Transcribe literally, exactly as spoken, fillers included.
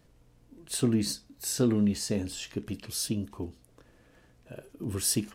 Tessalonicenses capítulo cinco, versículo